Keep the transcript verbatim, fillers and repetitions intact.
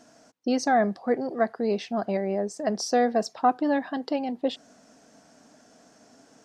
These are important recreational areas and serve as popular hunting and fishing.